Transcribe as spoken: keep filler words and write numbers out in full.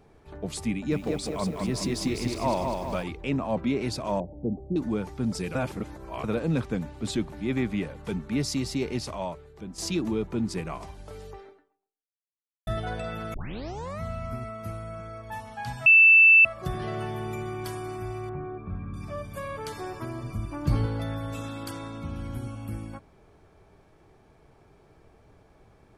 of stuur die e-pos aan B C C S A by n a b s a punt co punt z a. Vir verdere inligting besoek w w w punt b c c s a punt co punt z a.